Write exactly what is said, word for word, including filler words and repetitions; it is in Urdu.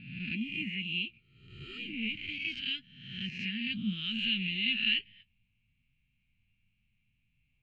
اچانک معاوضہ ملنے پر